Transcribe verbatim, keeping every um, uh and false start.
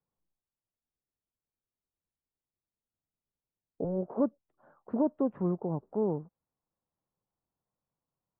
어, 그것, 그것도 좋을 것 같고,